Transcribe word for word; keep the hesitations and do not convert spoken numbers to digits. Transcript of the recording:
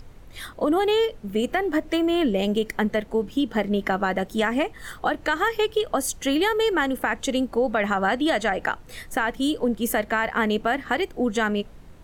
उन्होंने वेतन भत्ते में लैंगिक अंतर को भी भरने का वादा किया है और कहा है कि ऑस्ट्रेलिया में मैन्युफैक्चरिंग को बढ़ावा दिया जाएगा। साथ ही उनकी सरकार आने पर हरित ऊर्जा में